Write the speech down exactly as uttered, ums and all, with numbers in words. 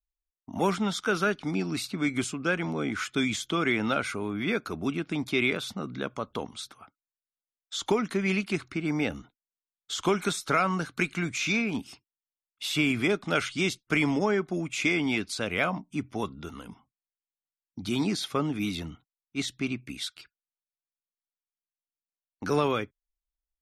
Можно сказать, милостивый государь мой, что история нашего века будет интересна для потомства. Сколько великих перемен, сколько странных приключений! Сей век наш есть прямое поучение царям и подданным. Денис фон Визин из переписки. Глава